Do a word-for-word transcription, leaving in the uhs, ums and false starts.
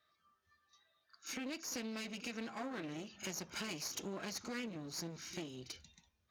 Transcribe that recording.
Flunixin may be given orally as a paste or as granules in feed.